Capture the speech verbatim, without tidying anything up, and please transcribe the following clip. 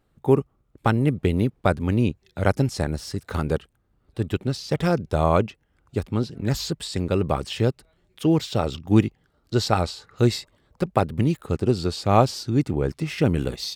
کوٚر پننہِ بیٚنہِ پدمِنی رتن سینس سۭتۍ کھاندر تہٕ دٮُ۪تنس سٮ۪ٹھاہ داج یَتھ منز نٮ۪صٕف سِنگل بادشٲہِیت، ژور ساس گُرۍ، زٕ ساس ہَسۍ تہٕ پدمِنی خٲطرٕ زٕ ساس سۭتۍ وٲلۍ تہِ شٲمِل ٲسۍ۔